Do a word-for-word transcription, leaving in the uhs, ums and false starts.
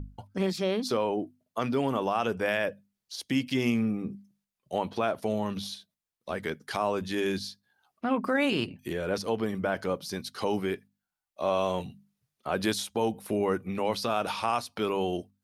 Mm-hmm. So I'm doing a lot of that, speaking on platforms like at colleges. Oh, great. Yeah, that's opening back up since COVID. Um, I just spoke for Northside Hospital